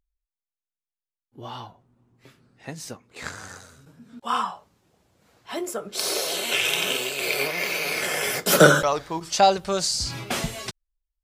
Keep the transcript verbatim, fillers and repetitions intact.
Wow, handsome. Wow, handsome. Charlie Puth. Charlie Puth.